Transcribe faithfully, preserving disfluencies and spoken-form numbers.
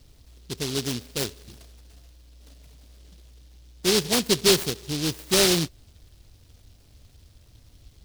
with a living faith. There was once a bishop who was still in